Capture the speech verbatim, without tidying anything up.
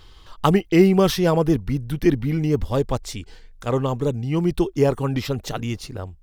আমি এই মাসে আমাদের বিদ্যুতের বিল নিয়ে ভয় পাচ্ছি কারণ আমরা নিয়মিত এয়ার কন্ডিশন চালিয়েছিলাম।